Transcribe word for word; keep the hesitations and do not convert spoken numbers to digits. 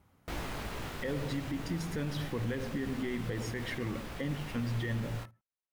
L G B T stands for lesbian, gay, bisexual, and transgender.